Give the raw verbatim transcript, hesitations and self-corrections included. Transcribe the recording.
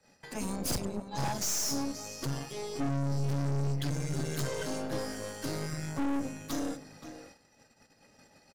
Into us.